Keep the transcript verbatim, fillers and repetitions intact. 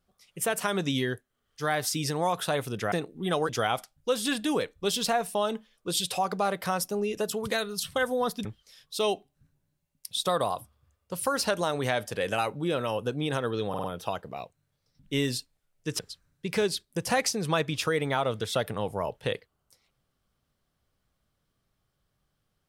It's that time of the year, draft season. We're all excited for the draft. And, you know, we're draft. Let's just do it. Let's just have fun. Let's just talk about it constantly. That's what we got. That's what everyone wants to do. So, start off. The first headline we have today that I, we don't know that me and Hunter really want, want to talk about is the Texans, because the Texans might be trading out of their second overall pick.